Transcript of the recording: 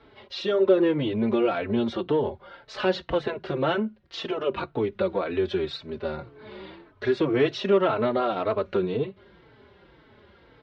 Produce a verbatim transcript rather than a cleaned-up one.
C형 간염이 있는 걸 알면서도 사십 퍼센트만 치료를 받고 있다고 알려져 있습니다. 그래서 왜 치료를 안 하나 알아봤더니